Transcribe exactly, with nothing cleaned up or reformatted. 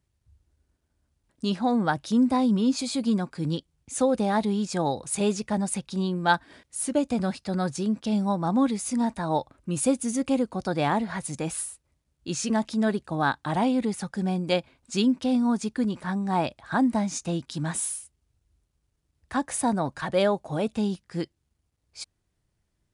日本は近代民主主義の国、そうである以上、政治家の責任は、すべての人の人権を守る姿を見せ続けることであるはずです。石垣のり子はあらゆる側面で人権を軸に考え、判断していきます。格差の壁を越えていく。